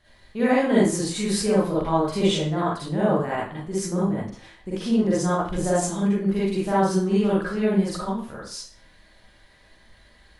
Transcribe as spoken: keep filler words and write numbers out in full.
Your Eminence is too skillful a politician not to know that, at this moment, the king does not possess one hundred fifty thousand livres clear in his coffers.